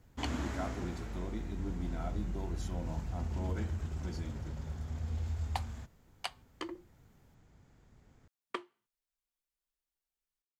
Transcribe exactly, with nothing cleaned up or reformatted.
caporeggiatori e due binari dove sono ancore presenti.